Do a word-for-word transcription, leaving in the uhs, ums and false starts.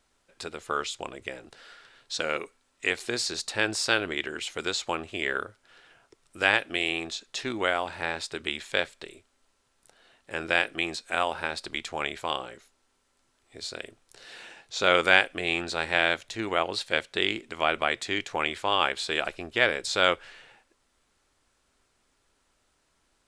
to the first one again. So if this is ten centimeters for this one here, that means two L has to be fifty. And that means L has to be twenty-five. You see. So that means I have two L is fifty divided by two, twenty-five. See, I can get it. So